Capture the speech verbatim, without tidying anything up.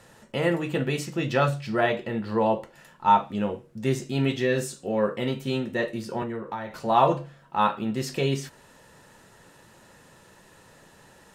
And we can basically just drag and drop uh, you know, these images or anything that is on your iCloud. Uh, in this case,